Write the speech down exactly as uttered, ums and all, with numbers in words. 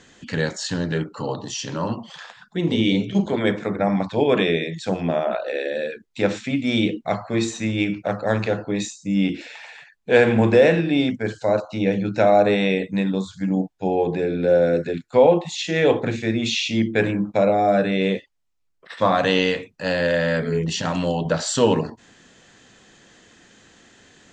creazione del codice, no? Quindi Mhm. tu come programmatore, insomma, eh, ti affidi a questi, a- anche a questi eh, modelli per farti aiutare nello sviluppo del, del codice o preferisci per imparare fare, ehm, diciamo, da solo?